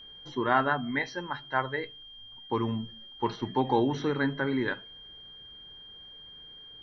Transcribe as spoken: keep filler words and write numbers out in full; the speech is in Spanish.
Clausurada meses más tarde por un por su poco uso y rentabilidad.